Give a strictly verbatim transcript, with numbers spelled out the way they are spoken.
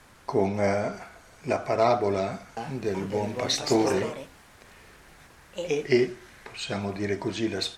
con eh, la parabola del buon pastore e possiamo dire così la